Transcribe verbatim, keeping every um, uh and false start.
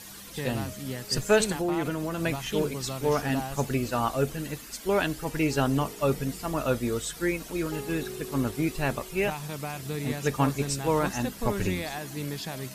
So first of all, you're going to want to make sure Explorer and Properties are open. If Explorer and Properties are not open somewhere over your screen, all you want to do is click on the View tab up here and click on Explorer and Properties.